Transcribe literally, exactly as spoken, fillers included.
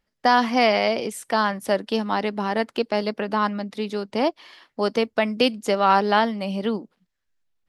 ता है इसका आंसर कि हमारे भारत के पहले प्रधानमंत्री जो थे वो थे पंडित जवाहरलाल नेहरू।